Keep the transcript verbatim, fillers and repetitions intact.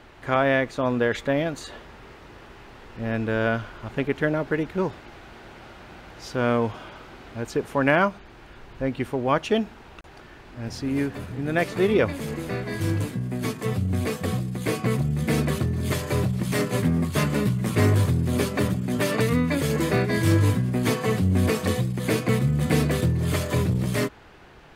kayaks on their stance, and uh, I think it turned out pretty cool. So that's it for now. Thank you for watching, and see you in the next video.